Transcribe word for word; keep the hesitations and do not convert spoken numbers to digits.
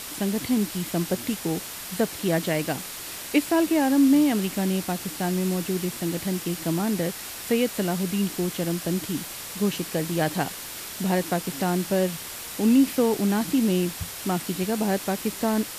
संगठन की संपत्ति को जब्त किया जाएगा। इस साल के आरंभ में अमेरिका ने पाकिस्तान में मौजूद इस संगठन के कमांडर सैयद सलाहुद्दीन को चरमपंथी घोषित कर दिया था। भारत पाकिस्तान पर उन्नीस सौ उनासी में माफ़ कीजिएगा भारत पाकिस्तान